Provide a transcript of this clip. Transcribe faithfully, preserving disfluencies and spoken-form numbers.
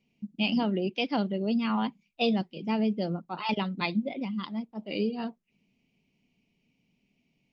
nghe cũng hợp lý, kết hợp được với nhau ấy. Em là kể ra bây giờ mà có ai làm bánh nữa chẳng hạn ấy, tao thấy ờ,